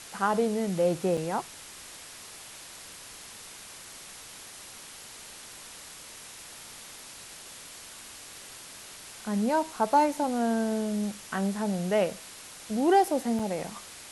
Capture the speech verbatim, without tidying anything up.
다리는 네 개예요? 아니요, 바다에서는 안 사는데 물에서 생활해요.